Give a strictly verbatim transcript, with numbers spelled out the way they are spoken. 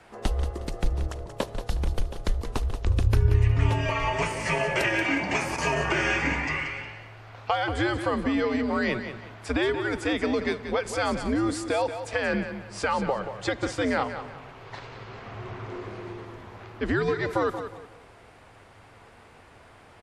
Hi, I'm Jim from B O E Marine. Today we're going to take a look at Wet Sound's new Stealth ten soundbar. Check this thing out. If you're looking for a